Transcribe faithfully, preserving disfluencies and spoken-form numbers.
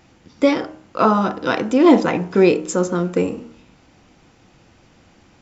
then uh like do you have like grades or something